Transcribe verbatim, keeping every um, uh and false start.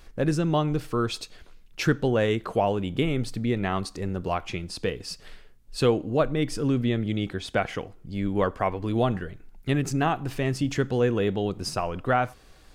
that is among the first triple A quality games to be announced in the blockchain space. So what makes Illuvium unique or special? You are probably wondering. And it's not the fancy triple A label with the solid graphics